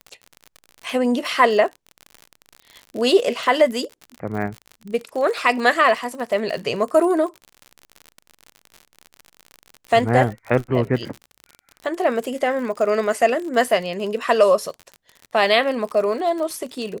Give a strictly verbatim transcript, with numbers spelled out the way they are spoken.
احنا بنجيب حله، والحله دي تمام بتكون حجمها على حسب هتعمل قد ايه مكرونه. فانت تمام حلو جدا. فانت لما تيجي تعمل مكرونه مثلا مثلا يعني هنجيب حله وسط، فهنعمل مكرونه نص كيلو،